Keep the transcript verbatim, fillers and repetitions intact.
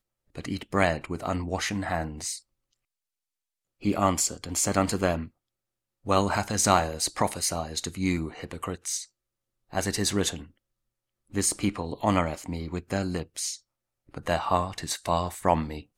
but eat bread with unwashen hands. He answered and said unto them, Well hath Esaias prophesied of you, hypocrites, as it is written, This people honoureth me with their lips, but their heart is far from me.